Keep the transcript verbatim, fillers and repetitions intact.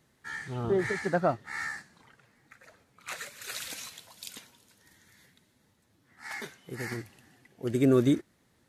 देख ওইদিকে নদী